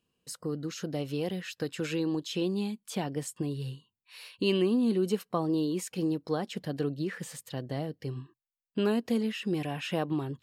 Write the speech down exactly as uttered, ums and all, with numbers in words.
душу до веры, что чужие мучения тягостны ей. И ныне люди вполне искренне плачут о других и сострадают им. Но это лишь мираж и обман